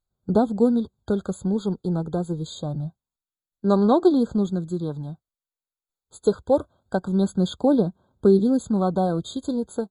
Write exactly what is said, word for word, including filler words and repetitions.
Да, в Гомель, только с мужем иногда за вещами. Но много ли их нужно в деревне? С тех пор, как в местной школе появилась молодая учительница